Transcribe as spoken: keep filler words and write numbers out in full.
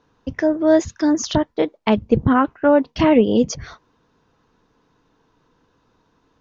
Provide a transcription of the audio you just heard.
The vehicle was constructed at the Park Road Garage.